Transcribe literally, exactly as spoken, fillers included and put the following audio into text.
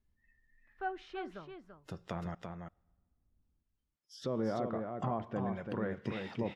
Tota, no, tota, no. Se oli aika haasteellinen projekti.